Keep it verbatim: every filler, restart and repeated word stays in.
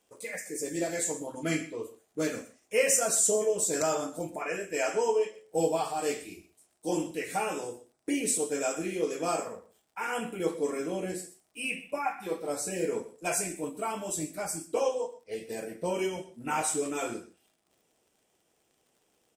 ¿Por qué es que se miran esos monumentos? Bueno, esas solo se daban con paredes de adobe o bajareque, con tejado, pisos de ladrillo de barro, amplios corredores y patio trasero. Las encontramos en casi todo el territorio nacional.